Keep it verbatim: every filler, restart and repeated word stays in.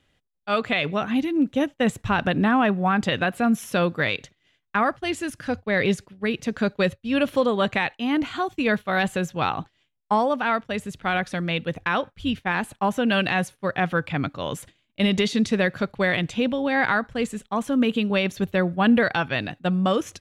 Okay, well, I didn't get this pot, but now I want it. That sounds so great. Our Place's cookware is great to cook with, beautiful to look at, and healthier for us as well. All of Our Place's products are made without P FAS, also known as forever chemicals. In addition to their cookware and tableware, Our Place is also making waves with their Wonder Oven, the most